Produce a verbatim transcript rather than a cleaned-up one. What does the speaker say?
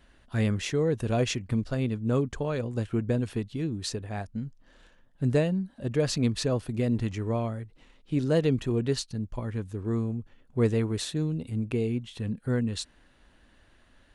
"I am sure that I should complain of no toil that would benefit you," said Hatton. And then, addressing himself again to Gerard, he led him to a distant part of the room, where they were soon engaged in earnest